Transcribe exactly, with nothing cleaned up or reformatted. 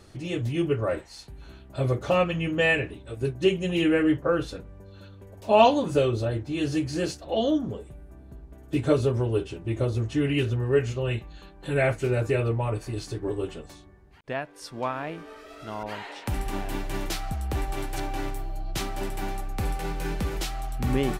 The idea of human rights, of a common humanity, of the dignity of every person. All of those ideas exist only because of religion, because of Judaism originally, and after that the other monotheistic religions. That's why knowledge makes